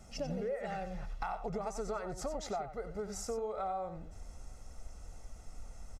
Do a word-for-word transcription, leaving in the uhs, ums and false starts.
Ich darf nee. nichts sagen. Ah, und du hast ja so einen Zungenschlag. Bist du... Ähm